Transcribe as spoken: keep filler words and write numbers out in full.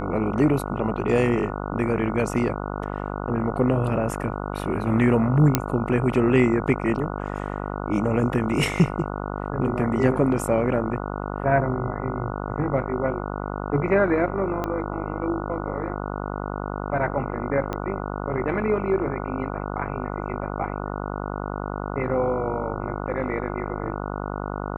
a los libros, la mayoría de, de Gabriel García. Lo mismo con la hojarasca. Es, es un libro muy complejo, yo lo leí de pequeño y no lo entendí. Me Lo entendí ya imagino, cuando estaba grande. claro, me imagino. Así me pasa igual. Yo quisiera leerlo, no lo he, no lo he buscado todavía para comprenderlo, ¿sí? Porque ya me he leído libros de quinientas páginas, seiscientas páginas, pero me gustaría leer el libro de él.